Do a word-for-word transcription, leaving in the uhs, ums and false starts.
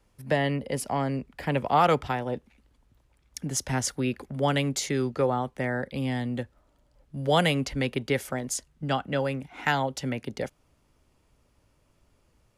been is on kind of autopilot this past week, wanting to go out there and wanting to make a difference, not knowing how to make a difference.